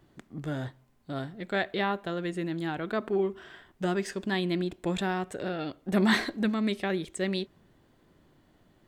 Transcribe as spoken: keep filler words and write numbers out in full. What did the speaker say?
V. Jako já televizi neměla rok a půl, byla bych schopná ji nemít pořád uh, doma, doma Michal ji chce mít.